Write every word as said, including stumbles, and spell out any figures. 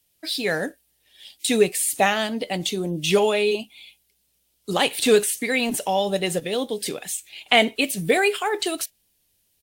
here to expand and to enjoy life, to experience all that is available to us. And it's very hard to experience